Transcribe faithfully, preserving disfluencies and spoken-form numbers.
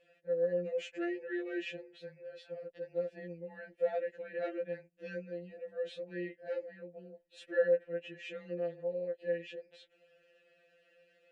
There are no straight relations in this hut, and nothing more emphatically evident than the universally amiable spirit which is shown on all occasions.